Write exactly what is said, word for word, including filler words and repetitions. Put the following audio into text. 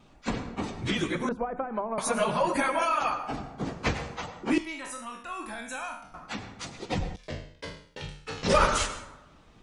呢度嘅 Bluetooth WiFi 網絡信號好強喎，呢邊嘅信號都強咗。